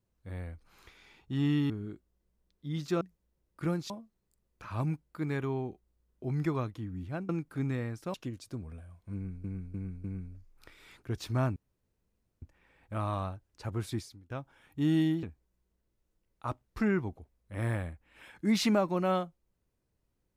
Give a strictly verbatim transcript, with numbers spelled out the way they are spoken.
예. 이 그, 이전 그런 다음 끈에로 옮겨가기 위한 끈에서 시킬지도 몰라요. 음, 음, 음, 음. 그렇지만 아, 잡을 수 있습니다. 이 앞을 보고 예. 의심하거나